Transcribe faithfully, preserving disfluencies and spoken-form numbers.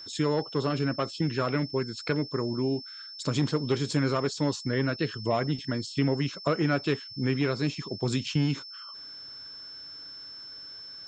Silok, to znamená, že nepatřím k žádnému politickému proudu, snažím se udržet si nezávislost nejen na těch vládních mainstreamových, ale i na těch nejvýraznějších opozičních.